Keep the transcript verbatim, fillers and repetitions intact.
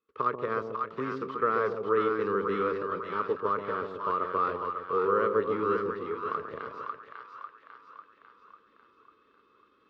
podcast, please subscribe, rate, and review us on Apple Podcasts, Spotify, or wherever you listen to your podcasts.